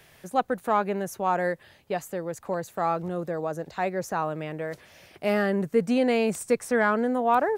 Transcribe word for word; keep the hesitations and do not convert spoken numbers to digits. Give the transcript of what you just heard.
There's leopard frog in this water. Yes, there was chorus frog. No, there wasn't tiger salamander. And the D N A sticks around in the water